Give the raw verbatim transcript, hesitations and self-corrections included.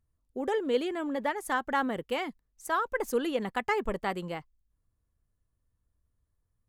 உடல் மெலியணும்னு தான சாப்பிடாம இருக்கேன், சாப்பிட சொல்லி என்ன கட்டாயப்படுத்தாதீங்க.